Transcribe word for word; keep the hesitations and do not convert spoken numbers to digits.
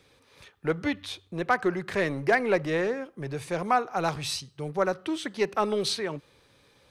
Le but n'est pas que l'Ukraine gagne la guerre, mais de faire mal à la Russie. Donc voilà tout ce qui est annoncé en